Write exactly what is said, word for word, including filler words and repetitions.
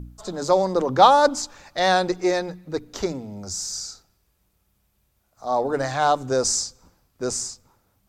in his own little gods and in the kings. Uh, we're going to have this, this